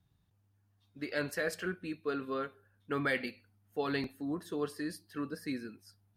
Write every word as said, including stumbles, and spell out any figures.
The ancestral people were nomadic, following food sources through the seasons.